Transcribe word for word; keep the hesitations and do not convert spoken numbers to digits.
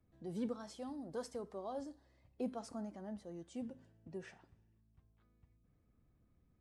de vibrations, d'ostéoporose, et parce qu'on est quand même sur YouTube, de chats.